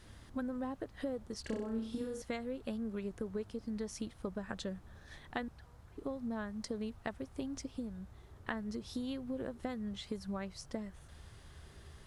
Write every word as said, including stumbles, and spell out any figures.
When the rabbit heard the story, he was very angry at the wicked and deceitful badger, and told the old man to leave everything to him, and he would avenge his wife's death.